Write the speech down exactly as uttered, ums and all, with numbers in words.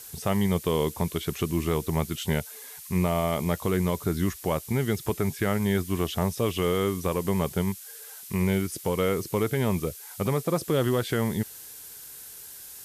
sami, no to konto się przedłuży automatycznie na, na kolejny okres już płatny, więc potencjalnie jest duża szansa, że zarobią na tym spore, spore pieniądze. Natomiast teraz pojawiła się